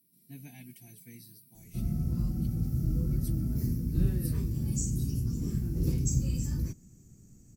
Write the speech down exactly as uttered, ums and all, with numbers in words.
Never advertise razors by shade.